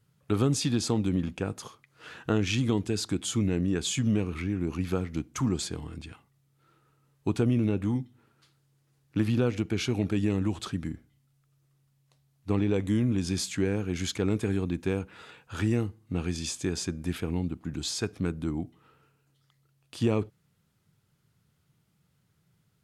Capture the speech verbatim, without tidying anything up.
Le vingt-six décembre deux mille quatre, un gigantesque tsunami a submergé le rivage de tout l'océan Indien. Au Tamil Nadu, les villages de pêcheurs ont payé un lourd tribut. Dans les lagunes, les estuaires et jusqu'à l'intérieur des terres, rien n'a résisté à cette déferlante de plus de sept mètres de haut qui a